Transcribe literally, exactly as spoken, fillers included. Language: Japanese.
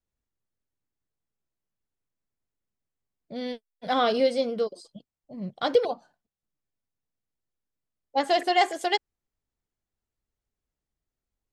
うん。ああ、友人同士。うん。あ、でも、あ、それ、それは、それ